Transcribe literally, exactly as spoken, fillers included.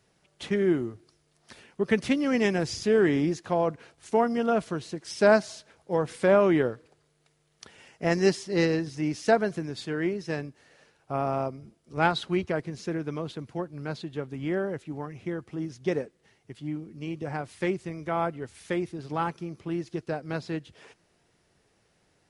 two. We're continuing in a series called Formula for Success or Failure. And this is the seventh in the series. And um, last week I considered the most important message of the year. If you weren't here, please get it. If you need to have faith in God, your faith is lacking, please get that message.